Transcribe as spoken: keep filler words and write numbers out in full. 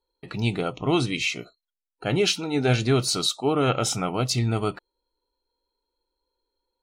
Книга о прозвищах, конечно, не дождется скоро основательного